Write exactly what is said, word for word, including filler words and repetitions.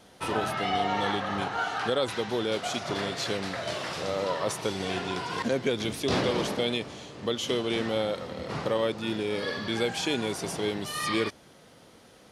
Взрослыми именно людьми, гораздо более общительны, чем э, остальные дети. И опять же, в силу того, что они большое время проводили без общения со своими сверстниками,